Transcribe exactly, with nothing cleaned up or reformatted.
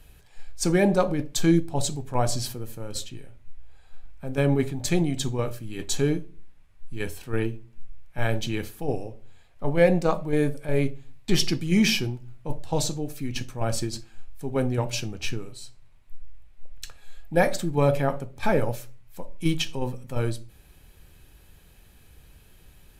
So we end up with two possible prices for the first year. And then we continue to work for year two, year three, and year four. And we end up with a distribution of possible future prices for when the option matures. Next, we work out the payoff for each of those.